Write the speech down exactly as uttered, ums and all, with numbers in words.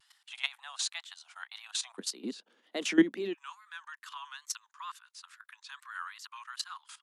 She gave no sketches of her idiosyncrasies, and she repeated no remembered comments and profits of her contemporaries about herself.